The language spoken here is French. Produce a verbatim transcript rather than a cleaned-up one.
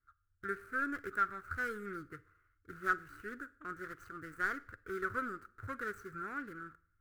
Le Föhn est un vent frais et humide. Il vient du sud, en direction des Alpes, et il remonte progressivement les montagnes.